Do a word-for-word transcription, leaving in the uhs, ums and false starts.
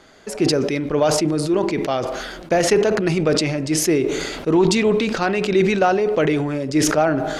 इसके चलते इन प्रवासी मजदूरों के पास पैसे तक नहीं बचे हैं, जिससे रोजी रोटी खाने के लिए भी लाले पड़े हुए हैं, जिस कारण